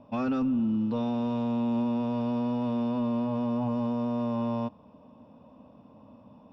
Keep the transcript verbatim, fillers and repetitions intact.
ولا الضالين